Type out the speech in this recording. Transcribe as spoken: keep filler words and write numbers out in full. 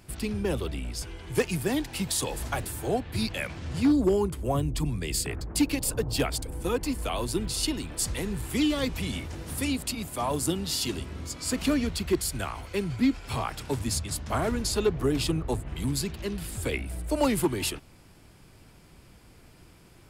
melodies. The event kicks off at four p m You won't want to miss it. Tickets are just thirty thousand shillings and V I P fifty thousand shillings. Secure your tickets now and be part of this inspiring celebration of music and faith. For more information,